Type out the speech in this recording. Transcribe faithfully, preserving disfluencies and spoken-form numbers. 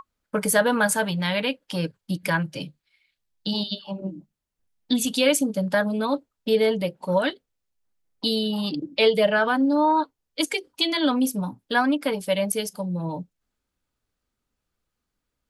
porque sabe más a vinagre que picante. Y, y si quieres intentar uno, pide el de col y el de rábano, es que tienen lo mismo. La única diferencia es como